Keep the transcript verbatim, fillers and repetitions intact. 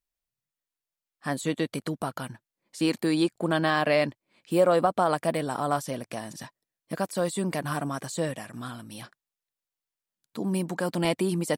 Hän sytytti tupakan, siirtyi ikkunan ääreen, hieroi vapaalla kädellä alaselkäänsä ja katsoi synkän harmaata Södermalmia. Tummiin pukeutuneet ihmiset